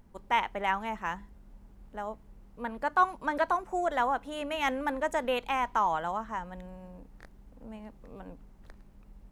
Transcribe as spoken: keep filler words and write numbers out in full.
แตะไปแล้วไงคะแล้วมันก็ต้องมันก็ต้องพูดแล้วอะพี่ไม่งั้นมันก็จะเดทแอร์ต่อแล้วอะค่ะมันไม่มัน